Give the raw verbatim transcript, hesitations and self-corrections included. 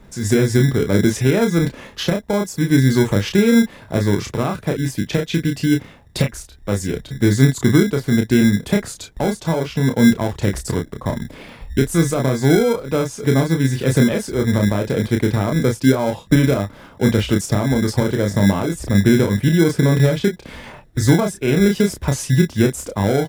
sehr simpel, weil bisher sind Chatbots, wie wir sie so verstehen, also Sprach-K Is wie ChatGPT, textbasiert. Wir sind es gewöhnt, dass wir mit denen Text austauschen und auch Text zurückbekommen. Jetzt ist es aber so, dass genauso wie sich S M S irgendwann weiterentwickelt haben, dass die auch Bilder unterstützt haben und es heute ganz normal ist, dass man Bilder und Videos hin und her schickt. Sowas Ähnliches passiert jetzt auch